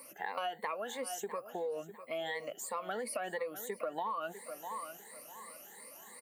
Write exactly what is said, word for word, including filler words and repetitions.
Uh, that was just super cool, and so I'm really sorry that it was super long.